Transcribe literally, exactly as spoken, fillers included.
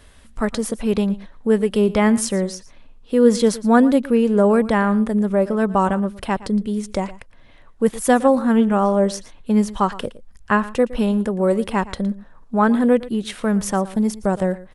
participating with the gay dancers. He was just one degree lower down than the regular bottom of Captain B's deck, with several hundred dollars in his pocket. After paying the worthy captain one hundred each for himself and his brother,